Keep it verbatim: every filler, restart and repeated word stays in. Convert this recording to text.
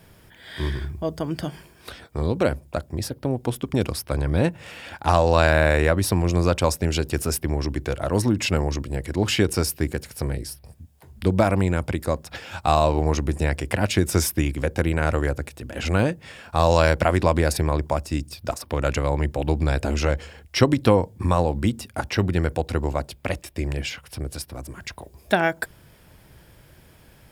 mm-hmm. o tomto. No dobre, tak my sa k tomu postupne dostaneme, ale ja by som možno začal s tým, že tie cesty môžu byť teda rozličné, môžu byť nejaké dlhšie cesty, keď chceme ísť do barmy napríklad, alebo môžu byť nejaké kratšie cesty k veterinárovi a také tie bežné, ale pravidlá by asi mali platiť, dá sa povedať, že veľmi podobné, takže čo by to malo byť a čo budeme potrebovať predtým, než chceme cestovať s mačkou? Tak,